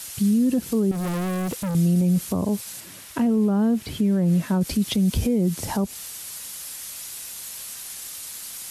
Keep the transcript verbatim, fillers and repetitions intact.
beautifully layered and meaningful. I loved hearing how teaching kids help